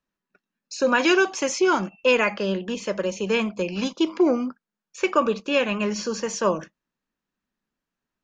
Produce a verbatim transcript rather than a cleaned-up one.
Su mayor obsesión era que el vicepresidente Lee Ki-pung se convirtiera en el sucesor.